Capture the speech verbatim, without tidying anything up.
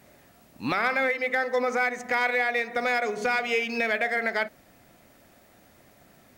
මානව හිමිකම් කොමසාරිස් කාර්යාලයෙන් තමයි අර උසාවියේ ඉන්න වැඩ කරන කට